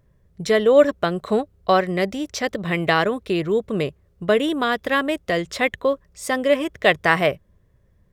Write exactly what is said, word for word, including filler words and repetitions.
जलोढ़ पंखों और नदी छत भंडारों के रूप में बड़ी मात्रा में तलछट को संग्रहित करता है।